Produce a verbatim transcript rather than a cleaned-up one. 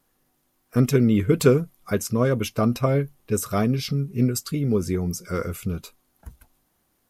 Anthony Hütte als neuer Bestandteil des Rheinischen Industriemuseums eröffnet.